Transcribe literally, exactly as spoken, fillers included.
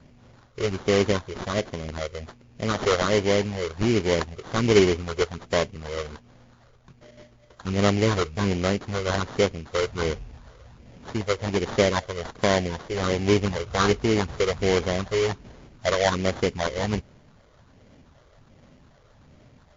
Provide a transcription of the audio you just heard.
indication she was functioning, maybe. I'm not sure if I was riding or if he was riding, but somebody was in a different spot in the road. And then I'm going to bring a nineteen and a half seconds right here. See if I can get a shot off on this palm and see how I'm moving my vertically instead of horizontally. I don't want to mess up my aiming.